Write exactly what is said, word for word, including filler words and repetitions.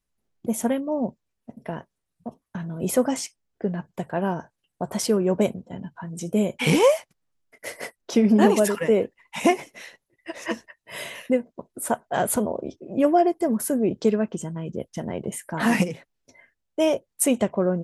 で、それも、なんか、あの、忙しくなったから、私を呼べ、みたいな感じで、え急に呼ばれて、でさその呼ばれてもすぐ行けるわけじゃないでじゃないですか。はい、で着いた頃に